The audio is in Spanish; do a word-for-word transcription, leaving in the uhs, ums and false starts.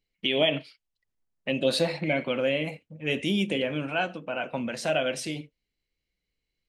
Y bueno, entonces me acordé de ti y te llamé un rato para conversar a ver si